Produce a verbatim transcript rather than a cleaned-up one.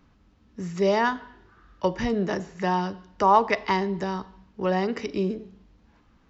They opened the door and went in.